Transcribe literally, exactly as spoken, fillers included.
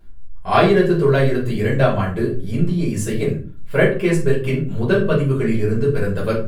ஆயிரத்து தொள்ளாயிரத்து இரண்டாம் ஆண்டு இந்திய இசையின் ஃப்ரெட் கேஸ்பெர்க்கின் முதல் பதிவுகளில் இருந்து பிறந்தவர்.